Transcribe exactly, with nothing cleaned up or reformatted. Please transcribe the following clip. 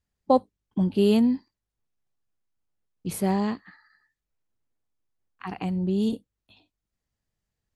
Pop mungkin bisa, R and B